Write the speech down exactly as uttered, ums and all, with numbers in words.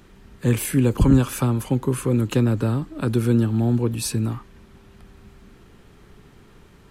Elle fut la première femme francophone au Canada à devenir membre du Sénat.